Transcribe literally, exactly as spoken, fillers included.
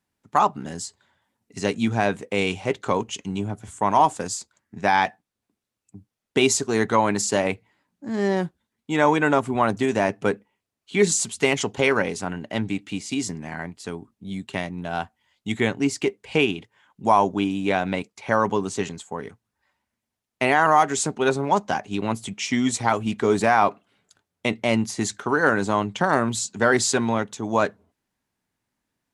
The problem is, is that you have a head coach and you have a front office that basically are going to say, eh, you know, we don't know if we want to do that, but here's a substantial pay raise on an M V P season there. And so you can, uh, you can at least get paid while we uh, make terrible decisions for you. And Aaron Rodgers simply doesn't want that. He wants to choose how he goes out and ends his career on his own terms, very similar to what